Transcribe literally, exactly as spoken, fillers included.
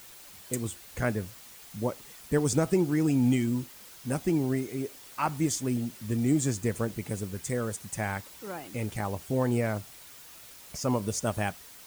it was kind of what there was nothing really new, nothing re obviously the news is different because of the terrorist attack right. in California. Some of the stuff happened.